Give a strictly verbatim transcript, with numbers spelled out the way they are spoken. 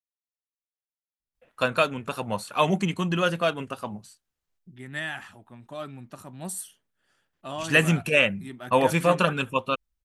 كان قائد منتخب مصر، او ممكن يكون دلوقتي قائد منتخب مصر. جناح وكان قائد منتخب مصر. اه مش لازم يبقى كان. يبقى هو في فتره الكابتن. من الفترات